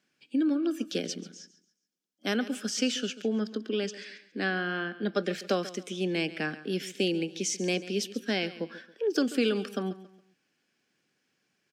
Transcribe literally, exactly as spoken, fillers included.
είναι μόνο δικές μας. Εάν αποφασίσω, ας πούμε, αυτό που λες, να, να παντρευτώ αυτή τη γυναίκα, η ευθύνη και οι συνέπειες που θα έχω, δεν είναι των φίλων που θα μου